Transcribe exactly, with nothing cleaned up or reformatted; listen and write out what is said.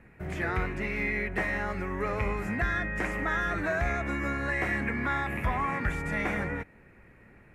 John Deere down the road, not just my love of the land or my farmer's tan.